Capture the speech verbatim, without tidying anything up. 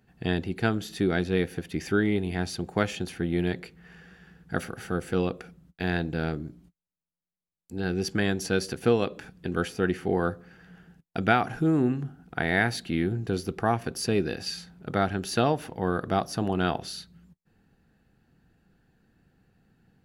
And he comes to Isaiah fifty-three, and he has some questions for eunuch, or for, for Philip. And um, now this man says to Philip in verse thirty-four, "About whom, I ask you, does the prophet say this? About himself or about someone else?"